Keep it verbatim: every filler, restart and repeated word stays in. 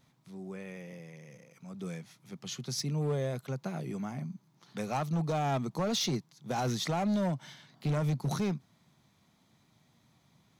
והוא מאוד אוהב, ופשוט עשינו הקלטה, יומיים, ברבנו גם, וכל השיט, ואז השלמנו, כאילו הוויכוחים.